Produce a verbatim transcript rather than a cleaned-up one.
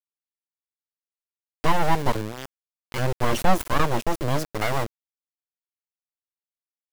طبعا يعني بشوف أنا بشوف ناس بتعمل